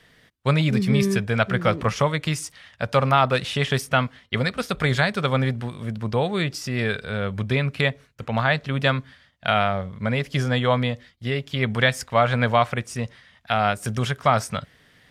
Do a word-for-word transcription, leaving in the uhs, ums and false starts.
Вони їдуть mm-hmm. в місце, де, наприклад, mm-hmm. пройшов якийсь торнадо, ще щось там, і вони просто приїжджають туди, вони відбудовують ці е, будинки, допомагають людям. Е, в мене є такі знайомі, є які бурять скважини в Африці. Е, це дуже класно.